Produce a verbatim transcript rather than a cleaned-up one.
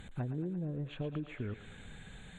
I mean that it shall be true.